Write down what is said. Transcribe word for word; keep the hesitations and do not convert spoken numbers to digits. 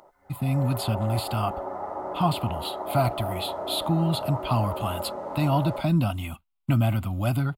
Everything would suddenly stop. Hospitals, factories, schools, and power plants, they all depend on you, no matter the weather,